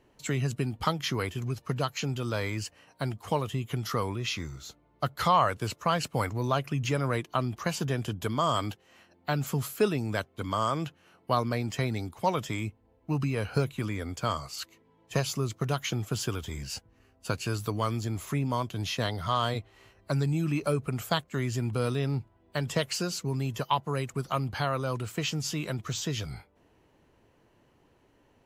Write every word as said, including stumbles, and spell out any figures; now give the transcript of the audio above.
History has been punctuated with production delays and quality control issues. A car at this price point will likely generate unprecedented demand, and fulfilling that demand while maintaining quality will be a Herculean task. Tesla's production facilities, such as the ones in Fremont and Shanghai, and the newly opened factories in Berlin and Texas, will need to operate with unparalleled efficiency and precision.